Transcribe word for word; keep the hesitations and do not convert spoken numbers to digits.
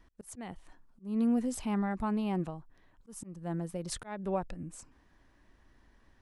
But Smith, leaning with his hammer upon the anvil, listened to them as they described the weapons.